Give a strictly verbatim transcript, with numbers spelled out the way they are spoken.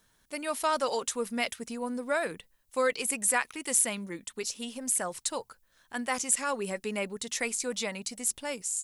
Then your father ought to have met with you on the road, for it is exactly the same route which he himself took, and that is how we have been able to trace your journey to this place.